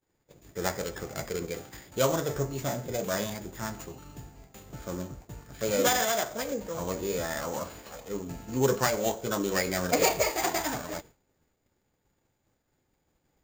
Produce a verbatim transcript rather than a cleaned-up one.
Because I could have cooked, I could have get it. Y'all wanted to cook me something today, but I ain't had the time to. You feel me? I you got another appointment though. I was, yeah, I was. It was, you would have probably walked in on me right now in the